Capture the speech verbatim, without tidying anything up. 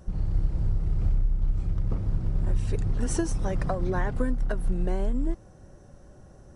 I feel, this is like a labyrinth of men.